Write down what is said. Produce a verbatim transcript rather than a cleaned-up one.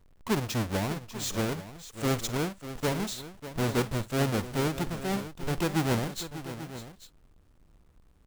Couldn't you write, swear, forswear, promise, or then perform or fail to perform, like everyone else?